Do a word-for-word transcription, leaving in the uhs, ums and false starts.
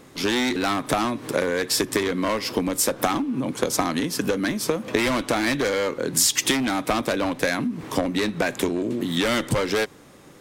J'ai l'entente avec C T M A jusqu'au mois de septembre, donc ça s'en vient, c'est demain ça. Et on est en train de discuter une entente à long terme. Combien de bateaux? Il y a un projet